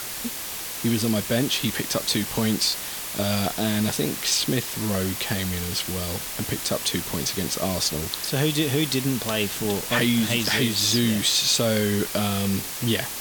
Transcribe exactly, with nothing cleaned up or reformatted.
He was on my bench. He picked up two points. Uh, and I think Smith Rowe came in as well and picked up two points against Arsenal. So who did, who didn't play for uh, Jesus? Jesus. Yeah. So um, yeah,